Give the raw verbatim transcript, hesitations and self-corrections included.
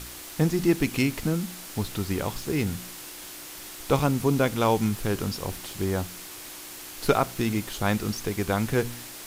Wenn sie dir begegnen, musst du sie auch sehen. Doch an Wunder glauben fällt uns oft schwer. Zu abwegig scheint uns der Gedanke,